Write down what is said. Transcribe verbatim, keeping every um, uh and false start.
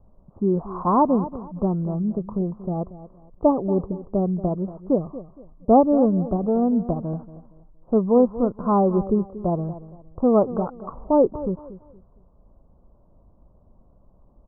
If you hadn't done them, the queen said, that would have been better still. Better and better and better. Her voice went high with each better, till it got quite to